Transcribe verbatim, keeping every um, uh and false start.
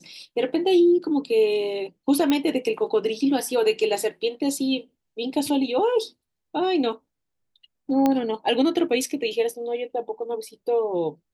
De repente ahí como que, justamente de que el cocodrilo así o de que la serpiente así, bien casual y yo, ay, ay, no, no, no, no. ¿Algún otro país que te dijeras, no, yo tampoco no visito